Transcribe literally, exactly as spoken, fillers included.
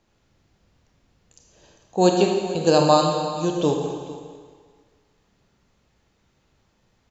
котик игроман ютуб